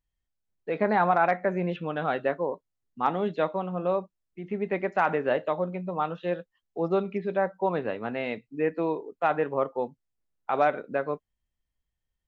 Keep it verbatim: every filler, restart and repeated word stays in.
তো এখানে আমার আরেকটা জিনিস মনে হয়, দেখো, মানুষ যখন হলো পৃথিবী থেকে চাঁদে যায় তখন কিন্তু মানুষের ওজন কিছুটা কমে যায়, মানে যেহেতু চাঁদের ভর কম। আবার দেখো,